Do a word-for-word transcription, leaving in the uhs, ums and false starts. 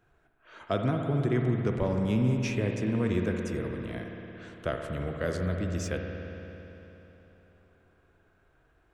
Однако он требует дополнения и тщательного редактирования. Так в нем указано пятьдесят